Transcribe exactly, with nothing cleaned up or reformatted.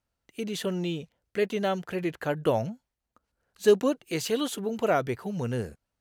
एडिसननि platinum credit card दं? जोबोद एसेल' सुबुंफोरा बेखौ मोनो।